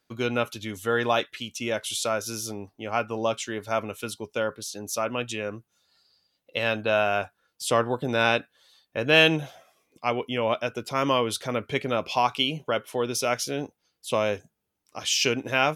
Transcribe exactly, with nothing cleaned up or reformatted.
good enough to do very light P T exercises, and, you know, I had the luxury of having a physical therapist inside my gym, and uh, started working that. And then I, you know, at the time I was kind of picking up hockey right before this accident. So I, I shouldn't have,